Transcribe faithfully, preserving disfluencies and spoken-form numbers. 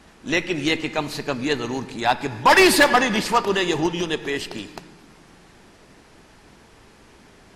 लेकिन यह कि कम से कम यह जरूर किया कि बड़ी से बड़ी रिश्वत उन्हें यहूदियों ने पेश की।